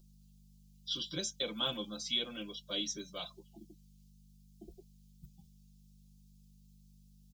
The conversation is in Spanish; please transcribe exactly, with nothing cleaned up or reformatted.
Sus tres hermanos nacieron en los Países Bajos.